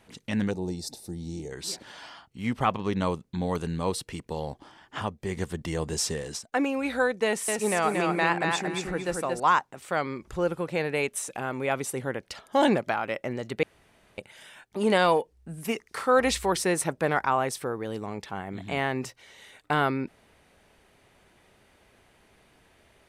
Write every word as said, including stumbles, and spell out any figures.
in the Middle East for years. Yeah. You probably know more than most people how big of a deal this is. I mean, we heard this, you know, you know I mean, Matt, Matt I'm sure I'm you've sure heard you've this heard a this. lot from political candidates. Um, we obviously heard a ton about it in the debate. You know, the Kurdish forces have been our allies for a really long time. Mm-hmm. And um,